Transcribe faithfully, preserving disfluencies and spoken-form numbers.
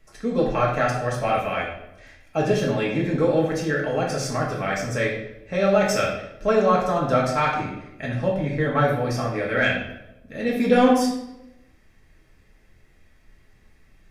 Google Podcast or Spotify. Additionally, you can go over to your Alexa smart device and say, "Hey Alexa, play Locked On Ducks Hockey," and hope you hear my voice on the other end. And if you don't,